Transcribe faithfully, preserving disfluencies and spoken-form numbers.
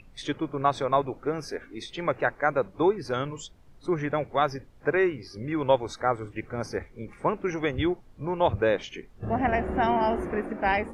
Instituto Nacional do Câncer estima que a cada dois anos surgirão quase três mil novos casos de câncer infanto-juvenil no Nordeste. Com relação aos principais